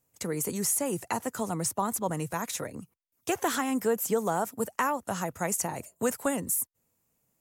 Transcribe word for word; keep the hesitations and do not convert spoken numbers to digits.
factories that use safe, ethical, and responsible manufacturing. Get the high-end goods you'll love without the high price tag with Quince.